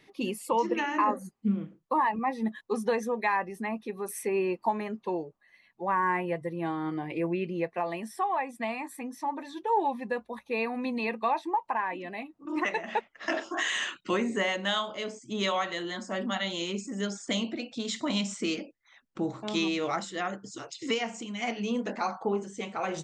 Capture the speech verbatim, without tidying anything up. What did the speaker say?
Aqui, De sobre nada. as. Hum. Ah, imagina, os dois lugares, né, que você comentou. Uai, Adriana, eu iria para Lençóis, né? Sem sombra de dúvida, porque um mineiro gosta de uma praia, né? É. Pois é, não, eu, e olha, Lençóis Maranhenses eu sempre quis conhecer, porque Aham. eu acho, só de ver assim, né, linda aquela coisa assim, aquelas